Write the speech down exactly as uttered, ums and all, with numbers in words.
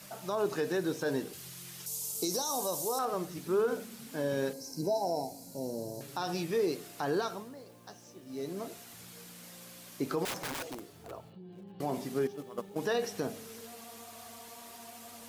dans le traité de Sanhédrin. Et là, on va voir un petit peu euh, ce qui va euh, arriver à l'armée assyrienne et comment ça va finir. Alors, on voit un petit peu les choses dans leur contexte.